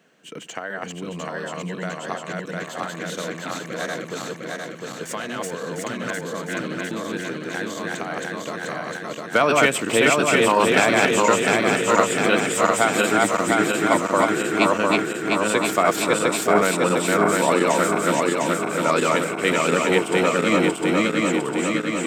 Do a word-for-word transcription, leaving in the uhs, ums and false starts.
So tire will tire on your back pocket, your back pocket, so define out or find out valid transportation eight six five six six four nine one seven